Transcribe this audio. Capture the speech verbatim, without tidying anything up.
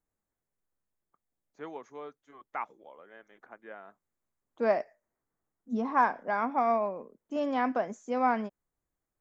结果说就大火了，人也没看见。对，遗憾。然后爹娘本希望你